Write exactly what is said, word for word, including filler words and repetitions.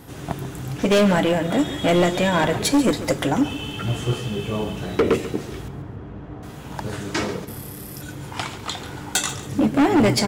இதே மாதிரி வந்து எல்லாத்தையும் அரைச்சு எடுத்துக்கலாம். இப்போ இந்த